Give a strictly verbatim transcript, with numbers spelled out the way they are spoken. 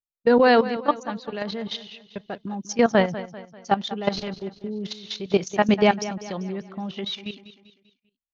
Ben ouais, au départ, ça me soulageait, je je vais pas te mentir, euh, ça me soulageait beaucoup. J'ai des- ça m'aidait à me sentir mieux quand je suis